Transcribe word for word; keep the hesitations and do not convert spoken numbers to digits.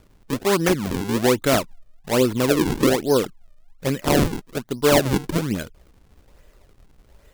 Before midnight he woke up, while his mother was still at work, and asked if the bread had come yet.